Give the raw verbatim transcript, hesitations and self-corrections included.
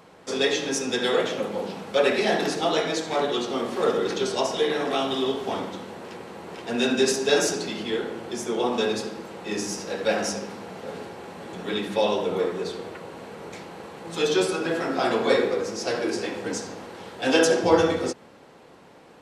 Oscillation is in the direction of motion. But again, it's not like this particle is going further. It's just oscillating around a little point. And then this density here is the one that is, is advancing. Right? You can really follow the wave this way. So it's just a different kind of wave, but it's exactly the same principle. And that's important because